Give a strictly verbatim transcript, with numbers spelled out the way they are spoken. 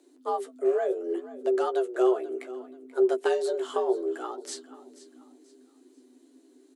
of Rune, the god of going, and the thousand home gods.